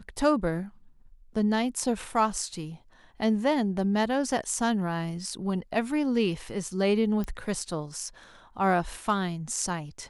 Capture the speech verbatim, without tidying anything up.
October, the nights are frosty, and then the meadows at sunrise, when every leaf is laden with crystals, are a fine sight.